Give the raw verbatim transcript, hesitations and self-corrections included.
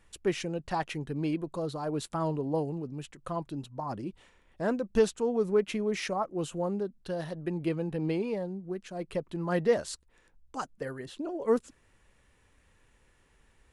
suspicion attaching to me because I was found alone with Mister Compton's body, and the pistol with which he was shot was one that uh, had been given to me and which I kept in my desk. But there is no earthly